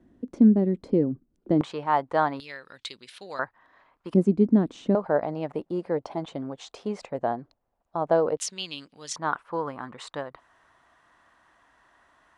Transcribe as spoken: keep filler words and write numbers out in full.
liked him better too than she had done a year or two before, because he did not show her any of the eager attention which teased her then, although its meaning was not fully understood.